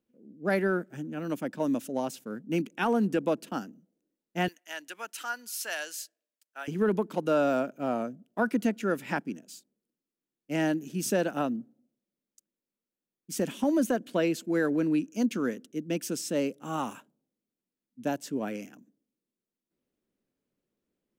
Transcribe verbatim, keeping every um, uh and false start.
writer, I don't know if I call him a philosopher, named Alain de Botton. And, and de Botton says, uh, he wrote a book called The uh, Architecture of Happiness. And he said, um, he said, home is that place where when we enter it, it makes us say, ah, that's who I am.